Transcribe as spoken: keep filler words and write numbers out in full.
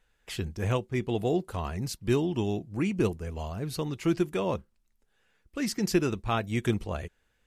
to help people of all kinds build or rebuild their lives on the truth of God. Please consider the part you can play